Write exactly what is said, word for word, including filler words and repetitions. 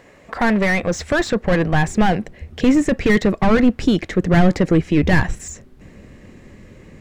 Omicron variant was first reported last month, cases appear to have already peaked with relatively few deaths.